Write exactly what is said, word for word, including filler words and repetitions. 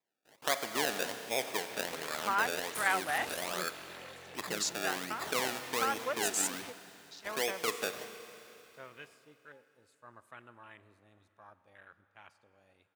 propaganda also coming around. Hot browette. Because what's the secret? So this secret is from a friend of mine whose name is Bob Bear, who passed away